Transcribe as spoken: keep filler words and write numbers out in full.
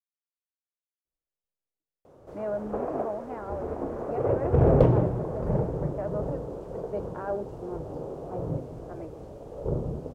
Meu, é muito bom, real. E a primeira coisa que eu faço, porque as outras, a última, mais especificamente,